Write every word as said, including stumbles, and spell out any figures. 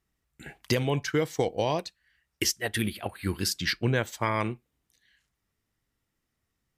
Der Monteur vor Ort ist natürlich auch juristisch unerfahren.